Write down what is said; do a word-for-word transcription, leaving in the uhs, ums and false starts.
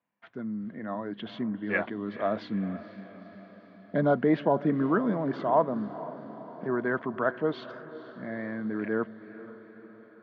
and you know, it just seemed to be yeah. like it was us and and that baseball team. We really only saw them. They were there for breakfast, and they were there